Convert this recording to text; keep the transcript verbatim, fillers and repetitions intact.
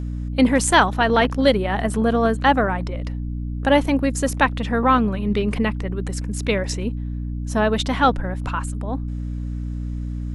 In herself, I like Lydia as little as ever I did, but I think we've suspected her wrongly in being connected with this conspiracy, so I wish to help her if possible.